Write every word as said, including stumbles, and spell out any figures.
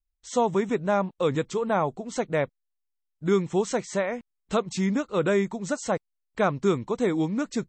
So với Việt Nam, ở Nhật chỗ nào cũng sạch đẹp. Đường phố sạch sẽ, thậm chí nước ở đây cũng rất sạch. Cảm tưởng có thể uống nước trực